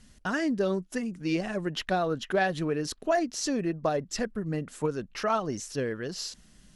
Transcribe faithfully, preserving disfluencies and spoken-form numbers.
I don't think the average college graduate is quite suited by temperament for the trolley service.